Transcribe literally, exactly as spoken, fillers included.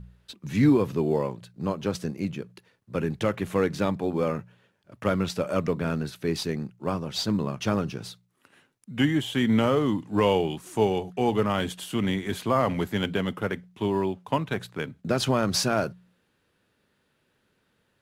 view of the world, not just in Egypt, but in Turkey, for example, where Prime Minister Erdogan is facing rather similar challenges. Do you see no role for organized Sunni Islam within a democratic plural context then? That's why I'm sad.